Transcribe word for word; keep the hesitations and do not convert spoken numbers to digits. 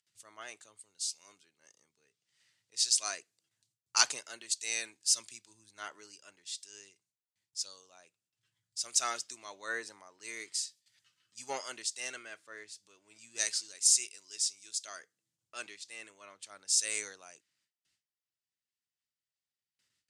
from. I ain't come from the slums or nothing, but it's just like I can understand some people who's not really understood. So like sometimes through my words and my lyrics, you won't understand them at first, but when you actually like sit and listen, you'll start understanding what I'm trying to say, or like